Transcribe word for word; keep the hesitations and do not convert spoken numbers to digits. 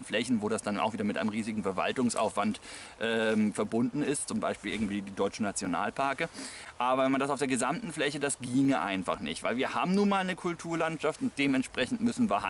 Flächen, wo das dann auch wieder mit einem riesigen Verwaltungsaufwand ähm, verbunden ist, zum Beispiel irgendwie die deutschen Nationalparke. Aber wenn man das auf der gesamten Fläche, das ginge einfach nicht, weil wir haben nun mal eine Kulturlandschaft und dementsprechend müssen wir